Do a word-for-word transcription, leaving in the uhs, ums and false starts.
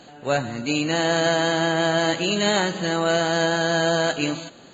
واهدنا إلى سواء